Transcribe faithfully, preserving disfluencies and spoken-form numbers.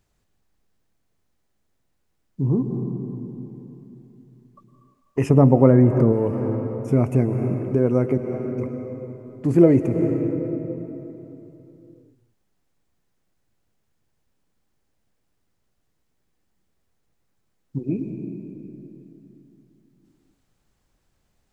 Ujú. Esa tampoco la he visto, Sebastián. De verdad que tú sí la viste. Ujú.